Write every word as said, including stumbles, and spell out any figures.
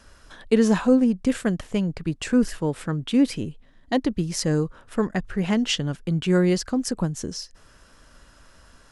It is a wholly different thing to be truthful from duty, and to be so from apprehension of injurious consequences.